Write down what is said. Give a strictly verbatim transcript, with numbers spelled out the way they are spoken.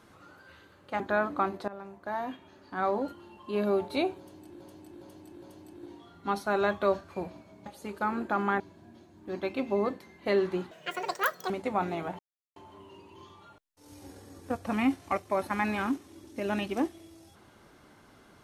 क्याटर कंचा लंका आउ ये होची मसाला टोफू कैप्सिकम टमाटो जोटा कि बहुत हेल्दी एमती बनैबा। प्रथमे अल्प सामान्य तेल नहीं जावा